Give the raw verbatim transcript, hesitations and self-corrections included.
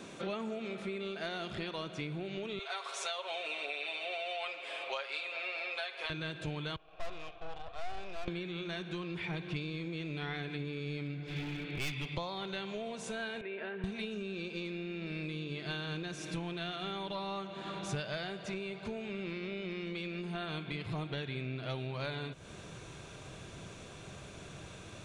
وهم في الآخرة هم الأخسرون وإنك لتلقى القرآن من لدن حكيم عليم إذ قال موسى لأهله إني آنست نارا سآتيكم منها بخبر أو آتيكم